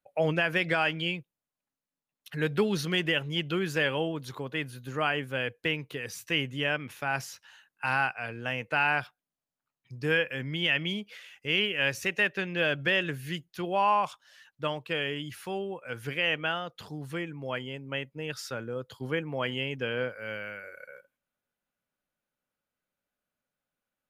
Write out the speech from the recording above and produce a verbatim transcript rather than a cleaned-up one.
on avait gagné le douze mai dernier deux zéro du côté du Drive Pink Stadium face à l'Inter de Miami. Et euh, c'était une belle victoire. Donc, euh, il faut vraiment trouver le moyen de maintenir ça là, trouver le moyen de... Euh,